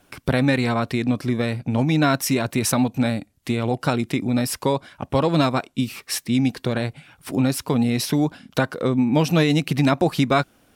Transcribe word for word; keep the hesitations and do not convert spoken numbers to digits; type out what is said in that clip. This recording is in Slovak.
premeriava tie jednotlivé nominácie a tie samotné tie lokality UNESCO a porovnáva ich s tými, ktoré v UNESCO nie sú, tak možno je niekedy na pochybách.